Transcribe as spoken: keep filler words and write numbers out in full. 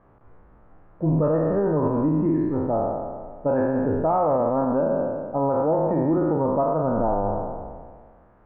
Compareixen el judici expressat per a contestar a la demanda en la qual figura com a part demandada.